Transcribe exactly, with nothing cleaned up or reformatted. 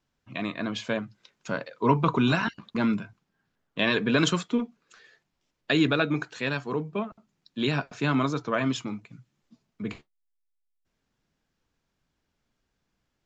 يعني انا مش فاهم. فاوروبا كلها جامده، يعني باللي انا شفته اي بلد ممكن تتخيلها في اوروبا ليها فيها مناظر طبيعيه مش ممكن. بجد.